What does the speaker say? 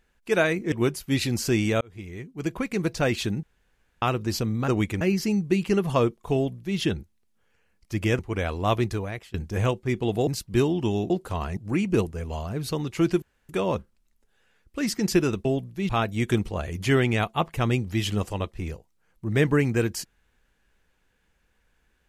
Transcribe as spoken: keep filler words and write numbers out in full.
G'day, Edwards, Vision C E O here, with a quick invitation out of this amazing beacon of hope called Vision. Together put our love into action to help people of all build or all kind rebuild their lives on the truth of God. Please consider the bold part you can play during our upcoming Vision-a-thon appeal, remembering that it's